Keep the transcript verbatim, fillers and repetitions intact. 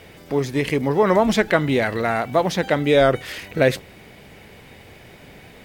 pues dijimos, bueno, vamos a cambiar la, vamos a cambiar la